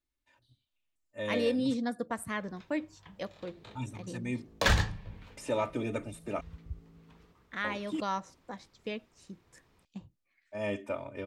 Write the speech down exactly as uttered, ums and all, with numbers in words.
É, não... Alienígenas do passado, não curte? Eu curto. Mas não, você é meio, sei lá, a teoria da conspiração. Ah, eu gosto, acho divertido. É, então, eu,